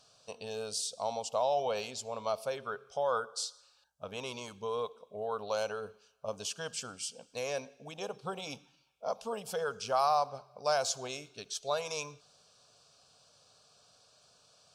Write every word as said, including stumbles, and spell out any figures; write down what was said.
is almost always one of my favorite parts of any new book or letter of the Scriptures. And we did a pretty, a pretty fair job last week explaining